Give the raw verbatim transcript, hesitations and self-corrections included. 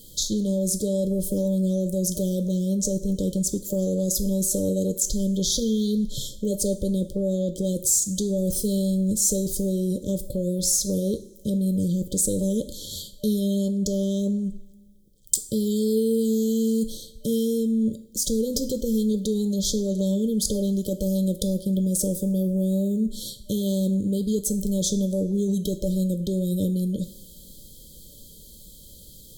you know, is good. We're following all of those guidelines. I think I can speak for all of us when I say that it's time to shine. Let's open up world. Let's do our thing safely, of course, right? I mean, I have to say that. And um, I am starting to get the hang of doing this show alone. I'm starting to get the hang of talking to myself in my room. And maybe it's something I should never really get the hang of doing. I mean...